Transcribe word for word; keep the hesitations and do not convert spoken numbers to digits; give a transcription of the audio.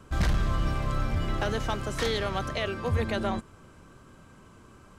Jag hade fantasier om att Elbo brukar dansa.